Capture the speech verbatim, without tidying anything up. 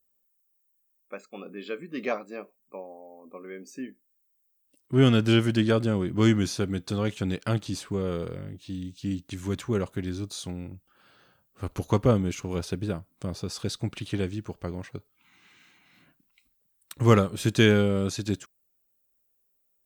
Parce qu'on a déjà vu des gardiens dans, dans le M C U. Oui, on a déjà vu des gardiens, oui. Bah oui, mais ça m'étonnerait qu'il y en ait un qui soit euh, qui, qui, qui voit tout alors que les autres sont... Enfin, pourquoi pas, mais je trouverais ça bizarre. Enfin, ça serait se compliquer la vie pour pas grand-chose. Voilà, c'était, euh, c'était tout.